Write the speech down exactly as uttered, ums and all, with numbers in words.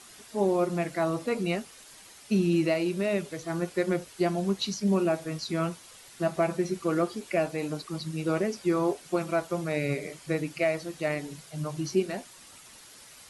por mercadotecnia y de ahí me empecé a meter, me llamó muchísimo la atención la parte psicológica de los consumidores. Yo buen rato me dediqué a eso ya en, en oficina